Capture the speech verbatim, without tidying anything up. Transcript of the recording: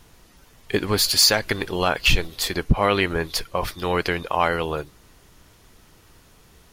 It was the second election to the Parliament of Northern Ireland.